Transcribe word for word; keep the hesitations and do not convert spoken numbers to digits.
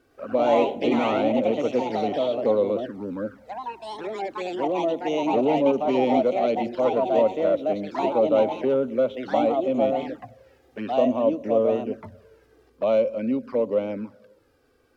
by denying a particularly scurrilous rumor. The rumor being, the rumor being that I departed broadcasting because I feared lest my image be somehow blurred by a new program